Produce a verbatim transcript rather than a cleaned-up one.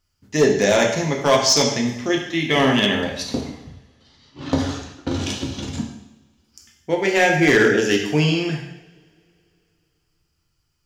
did that, I came across something pretty darn interesting. What we have here is a queen